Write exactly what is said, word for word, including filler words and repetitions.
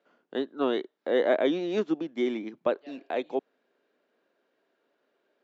eh no I I I used to be daily but it I com~